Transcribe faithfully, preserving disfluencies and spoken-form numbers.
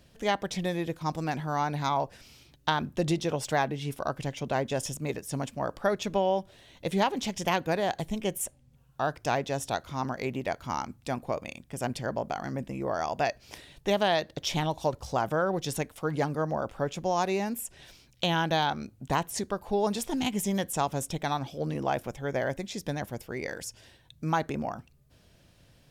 The opportunity to compliment her on how um, the digital strategy for Architectural Digest has made it so much more approachable. If you haven't checked it out, go to, I think it's arch digest dot com or A D dot com. Don't quote me because I'm terrible about remembering the U R L. But they have a, a channel called Clever, which is like for a younger, more approachable audience. And um, that's super cool. And just the magazine itself has taken on a whole new life with her there. I think she's been there for three years. Might be more.